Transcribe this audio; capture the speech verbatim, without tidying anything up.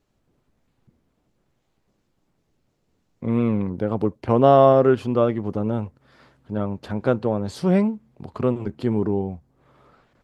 음, 내가 뭘 변화를 준다기보다는 그냥 잠깐 동안의 수행? 뭐 그런 느낌으로